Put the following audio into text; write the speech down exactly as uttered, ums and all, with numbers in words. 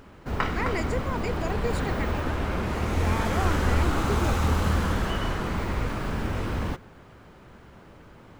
நான் நிஜமாவே துரதிஷ்ட கட்டணும். யாரோ அந்த